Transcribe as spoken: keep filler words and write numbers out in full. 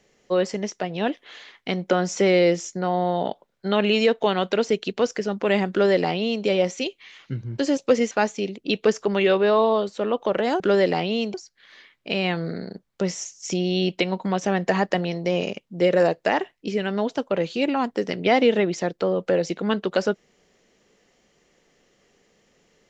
todo es en español, entonces no, no lidio con otros equipos que son, por ejemplo, de la India y así. Ujú. Entonces, pues es fácil. Y pues como yo veo solo correos, lo de la India, em, pues sí tengo como esa ventaja también de, de redactar. Y si no me gusta corregirlo antes de enviar y revisar todo. Pero así como en tu caso,